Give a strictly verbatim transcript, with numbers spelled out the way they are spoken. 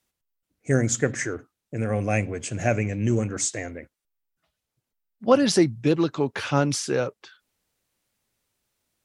hearing scripture in their own language and having a new understanding. What is a biblical concept